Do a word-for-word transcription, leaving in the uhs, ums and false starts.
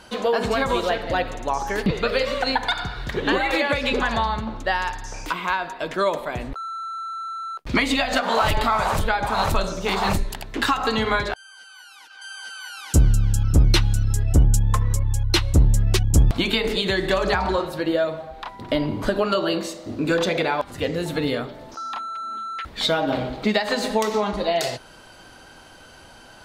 What That's we want to be like, like locker. But basically, we're gonna be pranking my mom that I have a girlfriend. Make sure you guys drop a like, comment, subscribe, turn on post notifications, cop the new merch. You can either go down below this video and click one of the links and go check it out. Let's get into this video. Shut up. Dude, that's his fourth one today.